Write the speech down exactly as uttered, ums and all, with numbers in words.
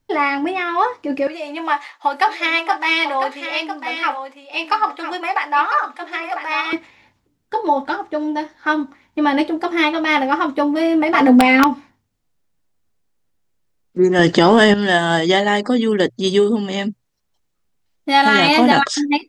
làng với nhau á, kiểu kiểu gì. Nhưng mà hồi cấp hai, cấp ba rồi thì em vẫn học, thì em có học chung với mấy bạn đó. Cấp hai, cấp ba, cấp một có học chung ta? Không, nhưng mà nói chung cấp hai, cấp ba là có học chung với mấy bạn đồng bào. Vì là chỗ em là Gia Lai có du lịch gì vui không em? Gia Lai á, Gia Lai